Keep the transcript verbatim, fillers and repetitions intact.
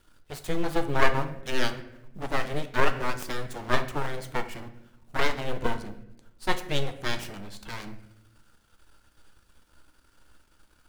His tomb was of marble and, without any art nonsense or rhetorical inscription, quietly imposing, such being the fashion of his time.